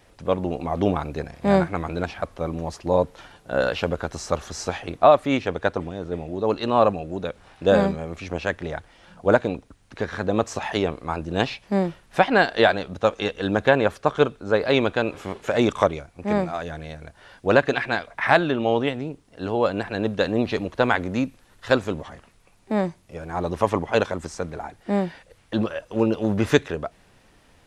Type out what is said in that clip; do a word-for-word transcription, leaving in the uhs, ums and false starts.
برضه معدومه عندنا، يعني م. احنا ما عندناش حتى المواصلات، آه شبكات الصرف الصحي، اه في شبكات المياه زي موجوده والاناره موجوده، ده ما فيش مشاكل يعني، ولكن كخدمات صحيه ما عندناش. م. فاحنا يعني المكان يفتقر زي اي مكان في اي قريه يمكن آه يعني, يعني ولكن احنا حل المواضيع دي اللي هو ان احنا نبدا ننشئ مجتمع جديد خلف البحيره. م. يعني على ضفاف البحيره خلف السد العالي. م. وبفكر بقى